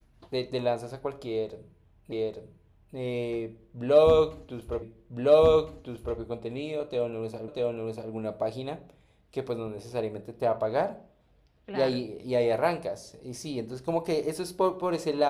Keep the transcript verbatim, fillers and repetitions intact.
Te, te lanzas a cualquier, cualquier eh, blog, tus propios blog, tus propio contenido, te downloadas, te downloadas alguna página que pues no necesariamente te va a pagar. Claro. Y ahí, y ahí arrancas. Y sí, entonces como que eso es por, por ese lado.